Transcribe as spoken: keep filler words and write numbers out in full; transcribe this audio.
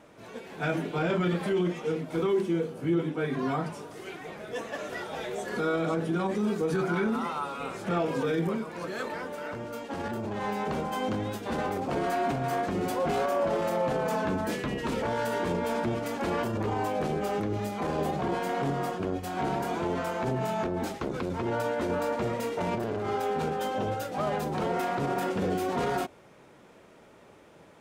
En wij hebben natuurlijk een cadeautje voor jullie meegebracht. Uh, adjudanten, waar zit erin? Stel het eens even.